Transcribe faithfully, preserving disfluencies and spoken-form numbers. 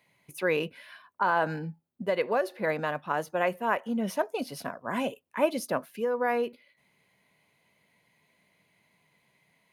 three, um, that it was perimenopause, but I thought, you know, something's just not right. I just don't feel right.